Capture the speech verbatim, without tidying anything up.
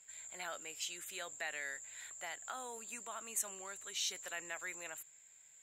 and how it makes you feel better that, oh, you bought me some worthless shit that I'm never even gonna